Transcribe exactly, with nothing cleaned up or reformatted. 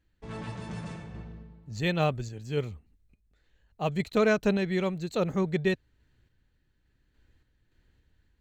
ዜና ብዝርዝር ኣብ ቪክቶሪያ ተነቢሮም ዝጸንሑ ግዴት